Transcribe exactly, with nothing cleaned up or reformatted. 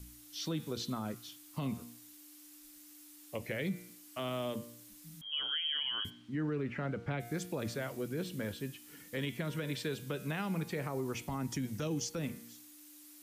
sleepless nights, hunger. Okay? Uh, you're really trying to pack this place out with this message. And he comes back and he says, but now I'm going to tell you how we respond to those things.